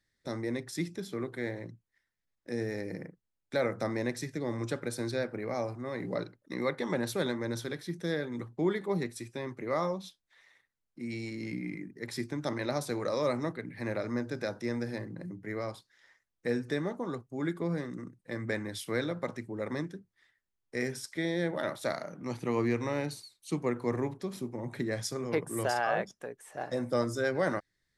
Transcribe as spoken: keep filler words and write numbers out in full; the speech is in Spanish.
también existe, solo que, eh, claro, también existe como mucha presencia de privados, ¿no? Igual, igual que en Venezuela. En Venezuela existen los públicos y existen privados. Y existen también las aseguradoras, ¿no? Que generalmente te atiendes en, en privados. El tema con los públicos en, en Venezuela particularmente es que, bueno, o sea, nuestro gobierno es súper corrupto, supongo que ya eso lo, lo sabes. Exacto, exacto. Entonces, bueno.